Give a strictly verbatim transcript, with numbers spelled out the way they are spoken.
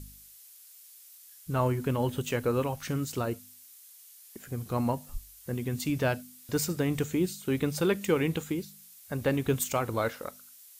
Now you can also check other options, like if you can come up, then you can see that this is the interface. So you can select your interface and then you can start Wireshark.